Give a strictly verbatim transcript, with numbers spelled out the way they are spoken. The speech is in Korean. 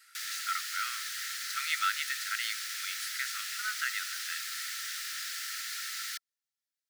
그렇고요. 정이 많이 든 자리이고 익숙해서 편한 자리였는데